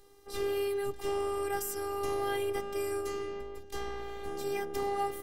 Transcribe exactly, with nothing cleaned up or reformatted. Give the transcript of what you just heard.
que meu coração ainda é teu, que a tua